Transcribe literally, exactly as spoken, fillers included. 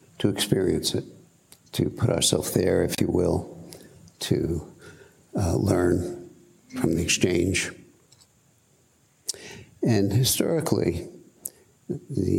to experience it, to put ourselves there, if you will, to uh, learn from the exchange. And historically, the